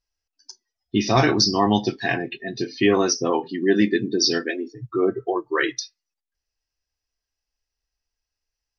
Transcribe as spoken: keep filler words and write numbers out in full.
He thought it was normal to panic and to feel as though he really didn't deserve anything good or great.